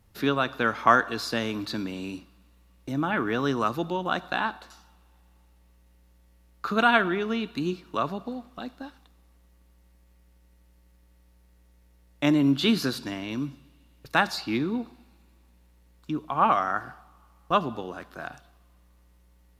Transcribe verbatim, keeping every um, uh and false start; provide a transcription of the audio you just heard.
I feel like their heart is saying to me, am I really lovable like that? Could I really be lovable like that? And in Jesus' name, if that's you, you are lovable like that.